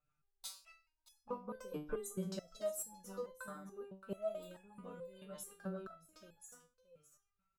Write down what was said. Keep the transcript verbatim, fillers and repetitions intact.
Obote ye pulezidenti akyasinze obukambwe era ye yalonda olubereberwa Ssekabaka Muteesa.